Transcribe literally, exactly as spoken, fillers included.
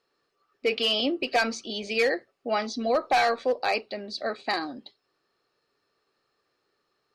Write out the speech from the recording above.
The game becomes easier once more powerful items are found.